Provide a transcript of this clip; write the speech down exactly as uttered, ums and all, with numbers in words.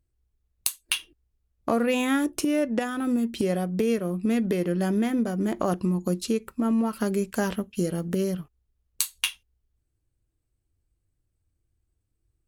Oringa tye dano me pyera abiro me bedo lamemba me ot moko cik ma mwakagi kato pyera abiro.